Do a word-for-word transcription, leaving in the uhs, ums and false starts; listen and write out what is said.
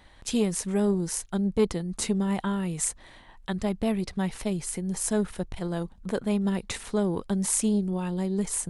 Tears rose unbidden to my eyes, and I buried my face in the sofa pillow that they might flow unseen while I listened.